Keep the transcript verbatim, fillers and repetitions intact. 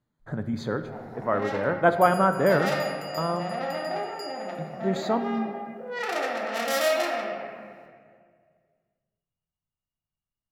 Kennedy search, if I were there. That's why I'm not there. Um, there's some